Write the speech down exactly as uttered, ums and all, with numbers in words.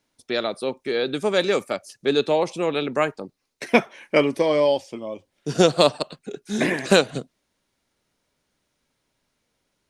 spelats. Och eh, du får välja, Uffe. Vill du ta Arsenal eller Brighton? Ja, då tar jag Arsenal.